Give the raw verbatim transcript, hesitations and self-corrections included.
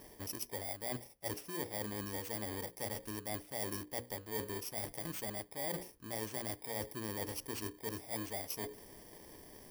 Az iskolában egy filharmónia zeneóra keretében fellépett a Bordeaux Serpent zenekar, mely zenekar különleges középkori hangzások.